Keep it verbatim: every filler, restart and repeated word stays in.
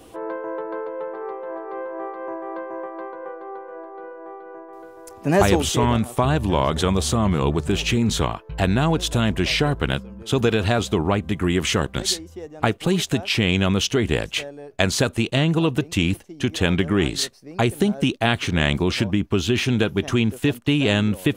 I have sawn five logs on the sawmill with this chainsaw, and now it's time to sharpen it so that it has the right degree of sharpness. I placed the chain on the straight edge and set the angle of the teeth to ten degrees. I think the action angle should be positioned at between fifty and fifty.